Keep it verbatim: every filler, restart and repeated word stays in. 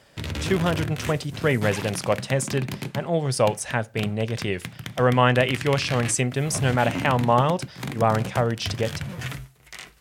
two hundred twenty-three residents got tested and all results have been negative. A reminder, if you're showing symptoms, no matter how mild, you are encouraged to get